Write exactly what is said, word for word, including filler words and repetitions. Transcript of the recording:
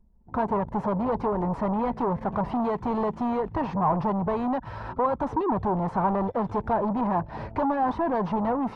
الاقتصادية والإنسانية والثقافية التي تجمع الجانبين وتصميم تونس على الارتقاء بها. كما أشار الجناوي